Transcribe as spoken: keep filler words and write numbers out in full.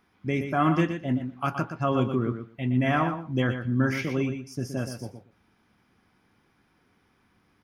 They founded an a cappella group, and now they're commercially successful.